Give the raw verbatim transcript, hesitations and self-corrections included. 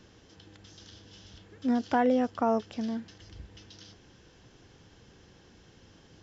наталья калкина